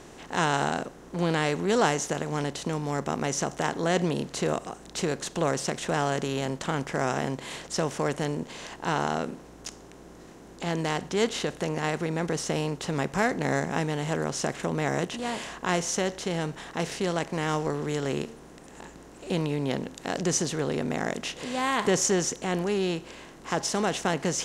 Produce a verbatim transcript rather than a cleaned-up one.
uh, when I realized that I wanted to know more about myself, that led me to, to explore sexuality and Tantra and so forth. And, uh, and that did shift things. I remember saying to my partner, I'm in a heterosexual marriage. Yes. I said to him, I feel like now we're really in union. Uh, this is really a marriage. Yeah. This is, and we had so much fun because